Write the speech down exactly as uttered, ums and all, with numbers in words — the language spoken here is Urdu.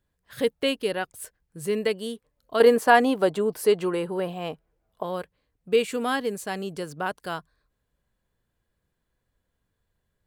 خطے کے رقص زندگی اور انسانی وجود سے جڑے ہوئے ہیں اور بے شمار انسانی جذبات کا